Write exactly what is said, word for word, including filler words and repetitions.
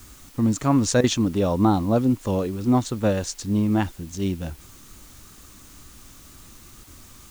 From his conversation with the old man, Levin thought he was not averse to new methods either.